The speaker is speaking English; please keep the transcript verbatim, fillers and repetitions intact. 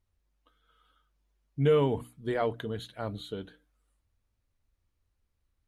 “No,” the alchemist answered.